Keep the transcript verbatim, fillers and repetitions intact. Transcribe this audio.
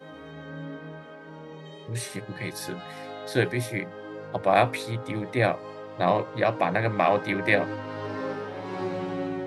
不行，不可以吃，所以必须我把它皮丢掉，然后也要把那个毛丢掉。